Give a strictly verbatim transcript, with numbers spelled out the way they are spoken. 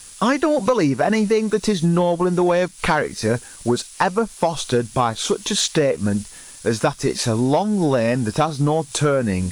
I don't believe anything that is noble in the way of character was ever fostered by such a statement as that it's a long lane that has no turning,